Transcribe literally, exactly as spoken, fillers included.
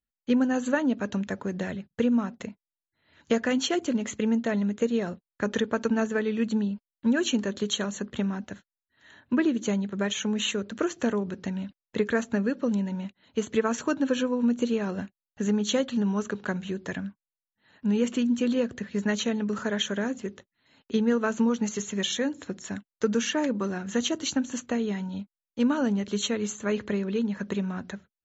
Им и название потом такое дали — приматы. И окончательный экспериментальный материал, который потом назвали людьми, не очень-то отличался от приматов. Были ведь они, по большому счету, просто роботами, прекрасно выполненными из превосходного живого материала, с замечательным мозгом-компьютером. Но если интеллект их изначально был хорошо развит и имел возможности совершенствоваться, то душа их была в зачаточном состоянии и мало не отличались в своих проявлениях от приматов.